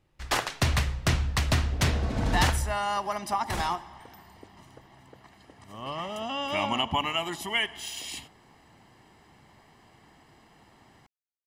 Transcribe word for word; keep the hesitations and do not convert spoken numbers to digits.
That's uh, what I'm talking about. Uh... Coming up on another switch.